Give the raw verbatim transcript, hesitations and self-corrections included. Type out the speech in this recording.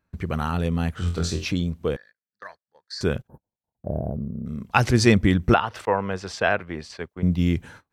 più banale, Microsoft trecentosessantacinque, Dropbox. Um, altri esempi, il Platform as a Service, quindi